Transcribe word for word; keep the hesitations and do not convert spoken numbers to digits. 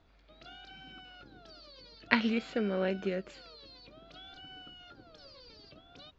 алиса молодец